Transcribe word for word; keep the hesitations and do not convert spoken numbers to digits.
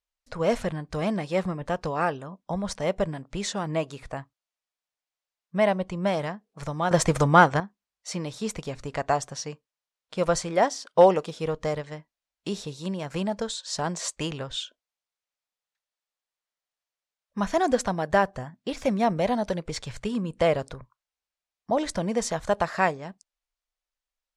του έφερναν το ένα γεύμα μετά το άλλο, όμως τα έπαιρναν πίσω ανέγκυχτα. Μέρα με τη μέρα, βδομάδα στη βδομάδα, συνεχίστηκε αυτή η κατάσταση και ο βασιλιάς όλο και χειροτέρευε. Είχε γίνει αδύνατος σαν στήλος. Μαθαίνοντας τα μαντάτα, ήρθε μια μέρα να τον επισκεφτεί η μητέρα του. Μόλις τον είδε σε αυτά τα χάλια,